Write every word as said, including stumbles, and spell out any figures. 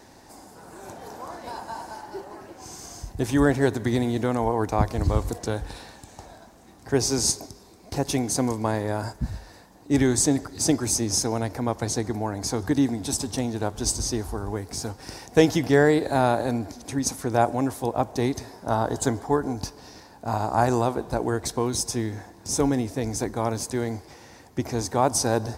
If you weren't here at the beginning, you don't know what we're talking about, but uh, Chris is catching some of my uh, idiosyncrasies, so when I come up, I say good morning. So good evening, just to change it up, just to see if we're awake. So thank you, Gary uh, and Teresa, for that wonderful update. Uh, it's important. Uh, I love it that we're exposed to so many things that God is doing, because God said